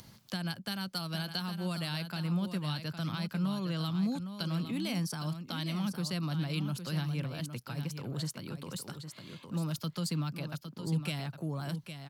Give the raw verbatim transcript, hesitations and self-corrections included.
tänä, tänä talvena tänä, tähän tänä vuoden aikaan, niin motivaatiot on aika nollilla, mutta noin yleensä ottaen, niin mä oon kyllä semmoinen, että mä innostun ihan hirveästi kaikista uusista jutuista. Mun mielestä on tosi makeata lukea ja kuulla